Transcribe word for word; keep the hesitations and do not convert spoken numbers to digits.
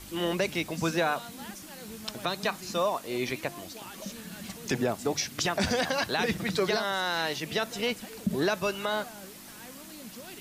mon deck est composé à vingt cartes sorts et j'ai quatre monstres. C'est bien. Donc je suis bien. Là, j'ai bien, bien tiré la bonne main.